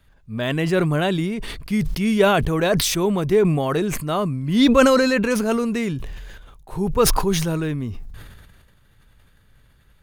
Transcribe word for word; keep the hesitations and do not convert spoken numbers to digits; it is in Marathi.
मॅनेजर म्हणाली की ती या आठवड्यात शोमध्ये मॉडेल्सना मी बनवलेले ड्रेस घालून देईल. खूपच खुश झालोय मी.